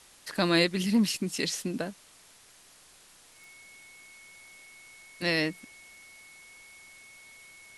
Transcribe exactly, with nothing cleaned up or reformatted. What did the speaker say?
Çıkamayabilirim işin içerisinden. Evet.